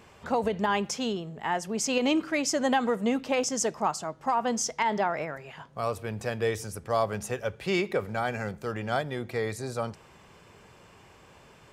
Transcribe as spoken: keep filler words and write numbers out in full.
COVID nineteen, as we see an increase in the number of new cases across our province and our area. Well, it's been ten days since the province hit a peak of nine hundred thirty-nine new cases on